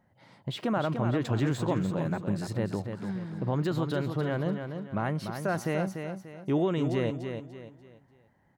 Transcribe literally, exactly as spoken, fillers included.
쉽게 말하면 범죄를 저지를 수가 없는 거예요. 나쁜 짓을 해도. 음. 범죄 소년, 소년은 만 열네 세, 요거는 이제